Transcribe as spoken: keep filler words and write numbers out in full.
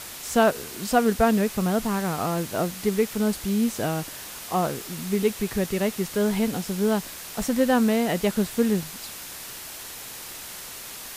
så, så vil børn jo ikke få madpakker, og, og det vil ikke få noget at spise, og, og vil ikke blive kørt de rigtige steder hen, og så videre. Og så det der med, at jeg kunne selvfølgelig